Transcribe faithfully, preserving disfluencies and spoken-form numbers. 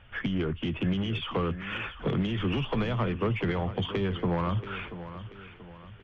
puis euh, qui était ministre, euh, ministre aux Outre-mer à l'époque, que j'avais rencontré à ce moment-là.